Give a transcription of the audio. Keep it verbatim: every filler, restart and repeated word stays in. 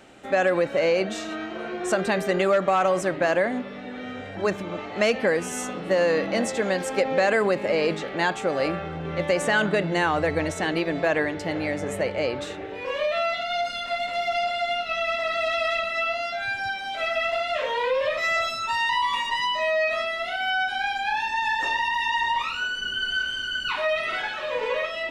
Better with age. Sometimes the newer bottles are better. With makers, the instruments get better with age, naturally. If they sound good now, they're going to sound even better in ten years as they age.